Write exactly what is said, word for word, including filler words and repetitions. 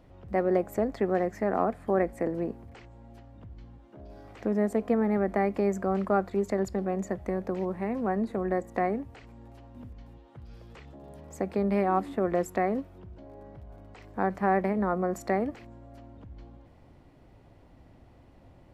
Double XL, triple XL और four XL भी। तो जैसे कि मैंने बताया कि इस गाउन को आप थ्री स्टाइल्स में पहन सकते हो, तो वो है वन शोल्डर स्टाइल, सेकंड है ऑफ शोल्डर स्टाइल और थर्ड है नॉर्मल स्टाइल।